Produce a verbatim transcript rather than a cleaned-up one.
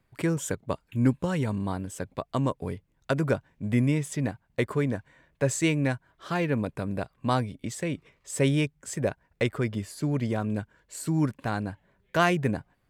vocal ꯁꯛꯄ ꯅꯨꯄꯥ ꯌꯥꯝ ꯃꯥꯟꯅ ꯁꯛꯄ ꯑꯃ ꯑꯣꯏ ꯑꯗꯨꯒ ꯗꯤꯅꯦꯁꯁꯤꯅ ꯑꯩꯈꯣꯏꯅ ꯇꯁꯦꯡꯅ ꯍꯥꯏꯔ ꯃꯇꯝꯗ ꯃꯥꯒꯤ ꯏꯁꯩ ꯁꯩꯌꯦꯛꯁꯤꯗ ꯑꯩꯈꯣꯏꯒꯤ ꯁꯨꯔ ꯌꯥꯝꯅ ꯁꯨꯔ ꯇꯥꯅ ꯀꯥꯏꯗꯅ